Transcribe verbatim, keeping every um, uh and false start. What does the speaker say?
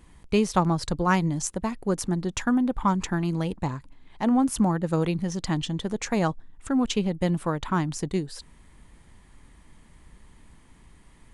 Dazed almost to blindness, the backwoodsman determined upon turning late back, and once more devoting his attention to the trail from which he had been for a time seduced.